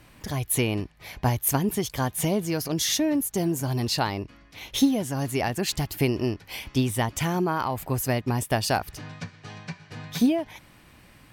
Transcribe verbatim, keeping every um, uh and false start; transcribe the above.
dreizehn. Bei zwanzig Grad Celsius und schönstem Sonnenschein. Hier soll sie also stattfinden, die Saitama Aufgussweltmeisterschaft. Hier